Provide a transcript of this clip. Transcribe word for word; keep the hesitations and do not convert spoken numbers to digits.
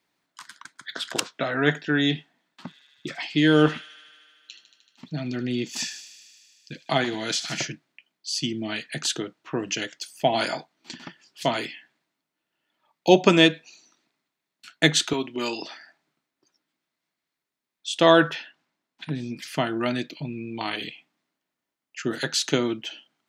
export directory. Yeah, here underneath the iOS, I should see my Xcode project file. If I open it, Xcode will start, and if I run it on my through Xcode